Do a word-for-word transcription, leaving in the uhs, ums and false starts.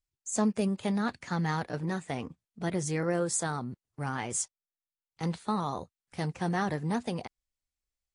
Something cannot come out of nothing, but a zero sum, rise and fall, can come out of nothing.